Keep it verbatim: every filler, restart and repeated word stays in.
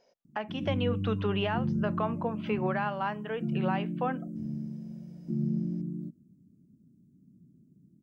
Aquí teniu tutorials de com configurar l'Android i l'iPhone.